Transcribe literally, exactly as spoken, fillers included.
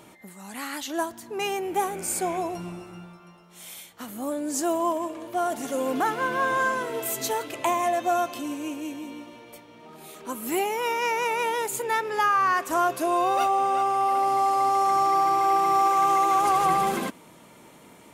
Varázslat minden szó, a vonzó vad románc csak elvakít, a vész nem látható.